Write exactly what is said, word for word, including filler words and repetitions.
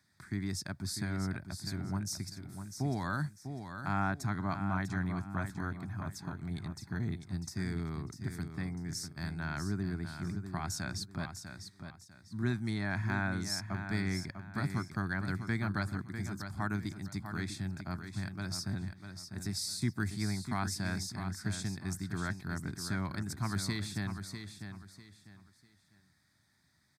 previous episode, previous episode, episode one sixty-four, uh, talk about uh, my journey with breathwork and how it's helped me integrate into different things and uh, really, really healing process. But Rhythmia has a big breathwork program. They're big on breathwork because it's part of the integration of plant medicine. It's a super healing process, and Christian is the director of it. So in this conversation,